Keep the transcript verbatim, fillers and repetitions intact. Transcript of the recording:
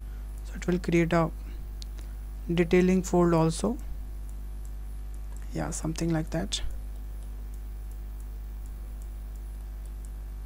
So it will create a detailing fold also, yeah, something like that.